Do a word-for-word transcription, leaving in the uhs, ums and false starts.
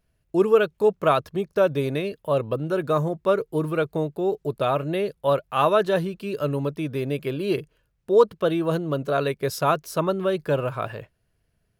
उर्वरक को प्राथमिकता देने और बंदरगाहों पर उर्वरकों को उतारने और आवाजाही की अनुमति देने के लिए पोत परिवहन मंत्रालय के साथ समन्वय कर रहा है।